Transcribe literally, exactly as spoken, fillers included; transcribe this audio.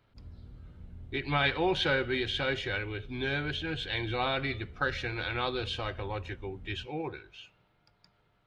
It may also be associated with nervousness, anxiety, depression, and other psychological disorders.